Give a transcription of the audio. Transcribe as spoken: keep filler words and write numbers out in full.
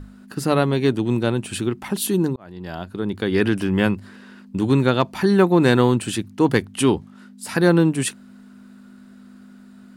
그 사람에게 누군가는 주식을 팔 수 있는 거 아니냐. 그러니까 예를 들면 누군가가 팔려고 내놓은 주식도 백 주, 사려는 주식